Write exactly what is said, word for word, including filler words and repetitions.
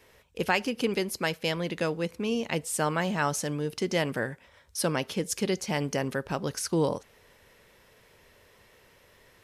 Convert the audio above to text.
If I could convince my family to go with me, I'd sell my house and move to Denver so my kids could attend Denver public schools.